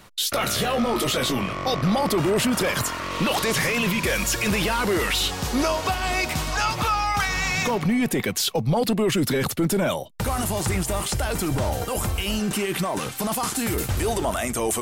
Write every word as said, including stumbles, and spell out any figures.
Start jouw motorseizoen op Motorbeurs Utrecht. Nog dit hele weekend in de jaarbeurs. No bike, no glory. Koop nu je tickets op motorbeurs utrecht punt n l. Carnavalsdinsdag Stuiterbal. Nog één keer knallen. Vanaf acht uur. Wildeman Eindhoven.